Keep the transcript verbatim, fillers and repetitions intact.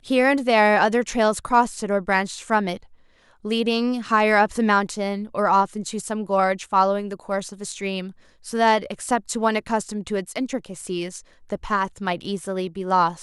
Here and there, other trails crossed it or branched from it, leading higher up the mountain or off into some gorge following the course of a stream, so that, except to one accustomed to its intricacies, the path might easily be lost.